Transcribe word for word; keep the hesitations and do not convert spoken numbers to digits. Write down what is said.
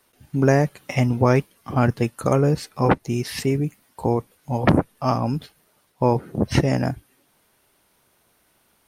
Black and white are the colours of the civic coat of arms of Siena.